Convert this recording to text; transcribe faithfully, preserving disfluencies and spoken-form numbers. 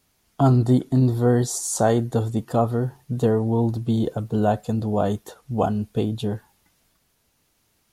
On the inverse side of the cover there would be a black and white one-pager.